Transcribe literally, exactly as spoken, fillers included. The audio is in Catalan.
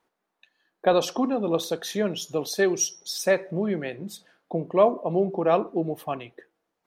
Cadascuna de les seccions dels seus set moviments conclou amb un coral homofònic.